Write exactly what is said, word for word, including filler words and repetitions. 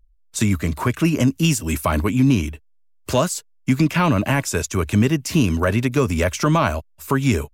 so you can quickly and easily find what you need. Plus, you can count on access to a committed team ready to go the extra mile for you.